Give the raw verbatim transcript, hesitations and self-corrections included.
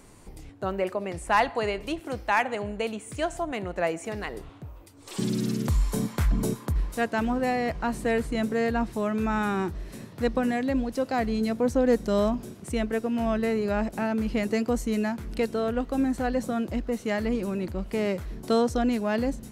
donde el comensal puede disfrutar de un delicioso menú tradicional. Tratamos de hacer siempre de la forma de ponerle mucho cariño, por sobre todo, siempre como le digo a, a mi gente en cocina, que todos los comensales son especiales y únicos, que todos son iguales.